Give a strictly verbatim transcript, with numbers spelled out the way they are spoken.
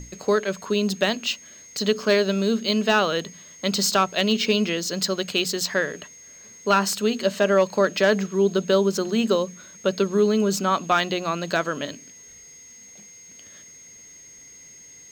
the Court of Queen's Bench to declare the move invalid and to stop any changes until the case is heard. Last week, a federal court judge ruled the bill was illegal, but the ruling was not binding on the government.